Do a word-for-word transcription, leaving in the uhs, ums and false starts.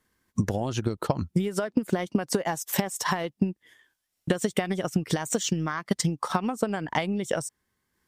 Branche gekommen? Wir sollten vielleicht mal zuerst festhalten, dass ich gar nicht aus dem klassischen Marketing komme, sondern eigentlich aus